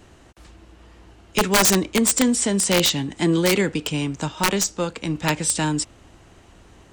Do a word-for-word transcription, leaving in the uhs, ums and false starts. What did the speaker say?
It was an instant sensation and later became the hottest book in Pakistan's